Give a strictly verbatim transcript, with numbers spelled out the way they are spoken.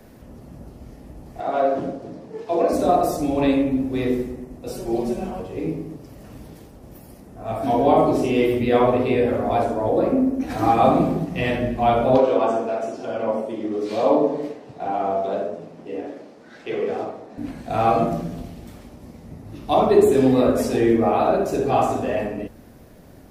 Uh, I want to start this morning with a sports analogy. Uh, if my wife was here, you'd be able to hear her eyes rolling, um, and I apologise if that's a turn off for you as well, uh, but yeah, here we are. Um, I'm a bit similar to, uh, to Pastor Ben.